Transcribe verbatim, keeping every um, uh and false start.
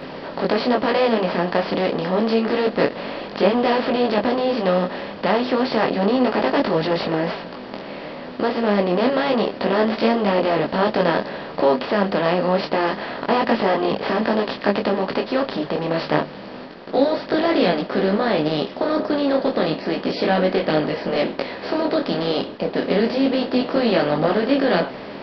今年のパレードに参加する日本人グループ、ジェンダーフリージャパニーズの代表者よにんの方が登場します。まずはにねんまえにトランスジェンダーであるパートナー、コウキさんと来合した彩香さんに参加のきっかけと目的を聞いてみました。オーストラリアに来る前にこの国のことについて調べてたんですね。その時に、えっと、エルジービーティー クイアのマルディグラ